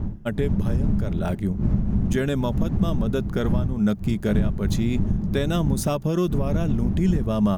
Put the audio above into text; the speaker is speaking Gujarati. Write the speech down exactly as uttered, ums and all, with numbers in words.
માટે ભયંકર લાગ્યું. જેણે મફતમાં મદદ કરવાનું નક્કી કર્યા પછી તેના મુસાફરો દ્વારા લૂંટી લેવામાં